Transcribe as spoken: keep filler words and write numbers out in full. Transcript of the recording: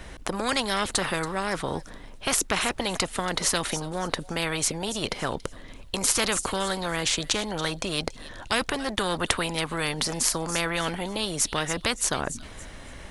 The morning after her arrival, Hesper, happening to find herself in want of Mary's immediate help, instead of calling her as she generally did, opened the door between their rooms and saw Mary on her knees by her bedside.